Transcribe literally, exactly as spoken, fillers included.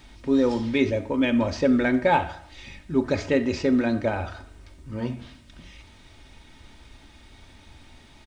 Podeu veure com és a Saint-Blancard, el castell de Saint-Blancard. Oui.